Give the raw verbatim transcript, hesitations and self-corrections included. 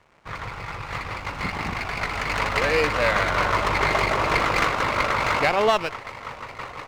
Way there. Gotta love it.